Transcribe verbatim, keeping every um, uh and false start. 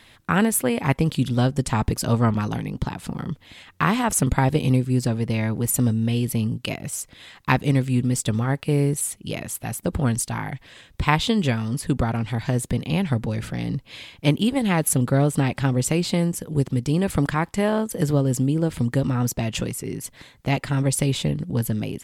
Honestly, I think you'd love the topics over on my learning platform. I have some private interviews over there with some amazing guests. I've interviewed Mister Marcus, yes, that's the porn star, Passion Jones, who brought on her husband and her boyfriend, and even had some girls' night conversations with Medina from Cocktails, as well as Mila from Good Moms Bad Choices. That conversation was amazing.